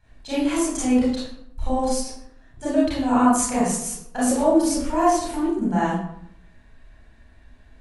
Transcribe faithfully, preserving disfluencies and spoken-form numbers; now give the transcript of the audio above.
Jane hesitated, paused, then looked at her aunt's guests, as if almost surprised to find them there.